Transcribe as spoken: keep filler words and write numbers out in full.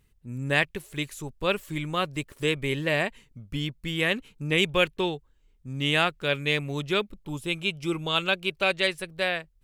Netflix उप्पर फिल्मां दिखदे बेल्लै वीपीऐन्न नेईं बरतो। नेहा करने मूजब तुसें गी जुर्माना कीता जाई सकदा ऐ।